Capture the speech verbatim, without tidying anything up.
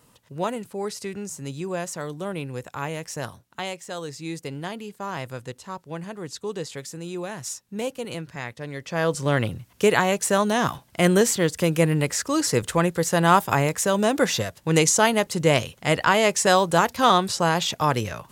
One in four students in the U S are learning with I X L. I X L is used in ninety-five of the top one hundred school districts in the U S. Make an impact on your child's learning. Get I X L now. And listeners can get an exclusive twenty percent off I X L membership when they sign up today at I X L dot com slash audio.